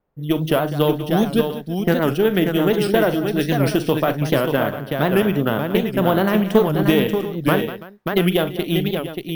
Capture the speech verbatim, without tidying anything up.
مدیوم جذاب بود که راجع به مدیوم بیشتر از اون چیزی میشه صحبت می‌کردن. من نمیدونم احتمالاً همینطور بوده. من من نمیگم که این